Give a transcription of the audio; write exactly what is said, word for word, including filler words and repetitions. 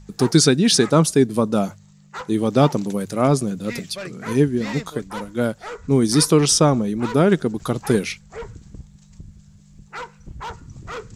то ты садишься, и там стоит вода. И вода там бывает разная, да, там типа Эвиан, ну какая-то дорогая. Ну и здесь то же самое, ему дали как бы кортеж.